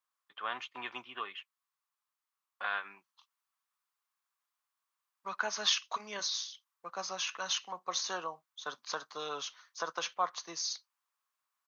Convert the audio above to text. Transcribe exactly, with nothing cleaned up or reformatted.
oito anos, tinha vinte e dois. Um... Por acaso acho que conheço. Por acaso acho, acho que me apareceram certas, certas, certas partes disso.